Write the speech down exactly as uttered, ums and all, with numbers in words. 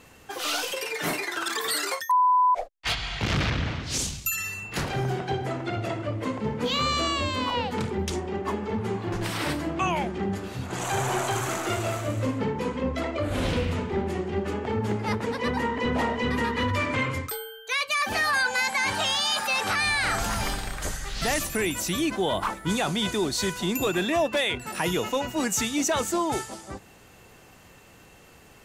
Nestfree 奇异果营养密度是苹果的六倍，含有丰富奇异酵素。